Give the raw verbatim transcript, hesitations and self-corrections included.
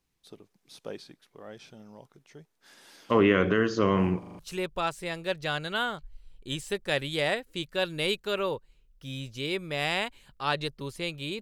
sort of space exploration and rocketry? Oh yeah, there's um पिछले पासे आंगर जानना, इस करियै फिकर नेईं करो की जे मैं अज्ज तुसें गी